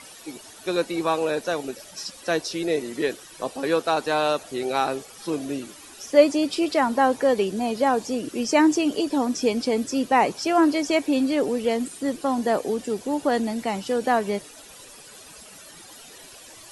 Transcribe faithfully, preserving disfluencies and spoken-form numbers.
各个地方呢，在我们在区内里面啊，保佑大家平安顺利。随即区长到各里内绕境，与乡亲一同虔诚祭拜，希望这些平日无人侍奉的无主孤魂能感受到人